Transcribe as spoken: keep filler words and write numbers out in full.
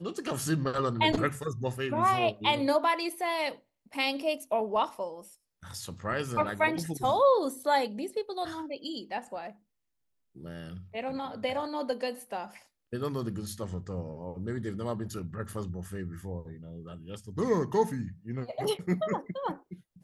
I don't think I've seen melon in a breakfast buffet right. before. And nobody said pancakes or waffles. That's surprising. Or like French waffles. Toast. Like these people don't know how to eat. That's why. Man. They don't know. They don't know the good stuff. They don't know the good stuff at all. Or maybe they've never been to a breakfast buffet before. You know that just oh, coffee. You know.